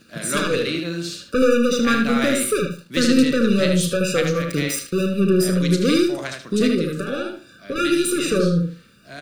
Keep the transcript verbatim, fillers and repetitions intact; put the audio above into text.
uh, local leaders, and I visited the Pets Patchwork Cave, uh, which K four has protected for uh, many years.